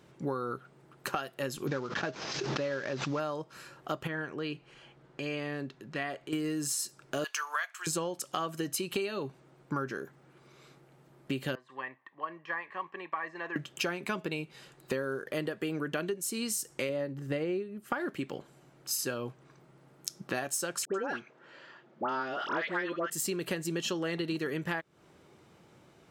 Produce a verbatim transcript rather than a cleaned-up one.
were cut as there were cuts there as well, apparently, and that is a direct result of the T K O merger. Because when one giant company buys another giant company, there end up being redundancies and they fire people. So that sucks for them. Uh, I kind of would like to see Mackenzie Mitchell land at either Impact